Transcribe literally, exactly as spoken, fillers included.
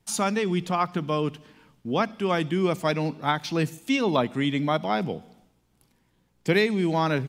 Sunday, we talked about what do I do if I don't actually feel like reading my Bible. Today, we want to